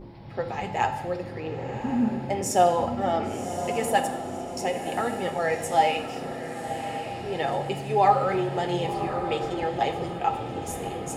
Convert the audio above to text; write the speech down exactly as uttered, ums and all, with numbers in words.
provide that for the Korean War. Mm-hmm. And so um, I guess that's side of the argument where it's like, you know, if you are earning money, if you're making your livelihood off of these things,